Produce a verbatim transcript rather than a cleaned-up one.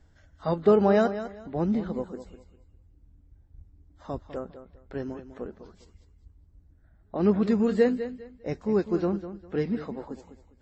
শব্দৰ ময়ত বন্দী হ'ব খুজি শব্দত প্ৰেমত পৰিব খুজি অনুভূতিবোৰ যেন একো একোজন প্ৰেমিক হ'ব খুজি